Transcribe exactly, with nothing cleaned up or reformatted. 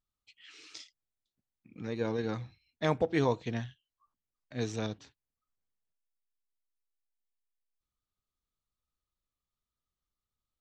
Legal, legal. É um pop rock, né? Exato.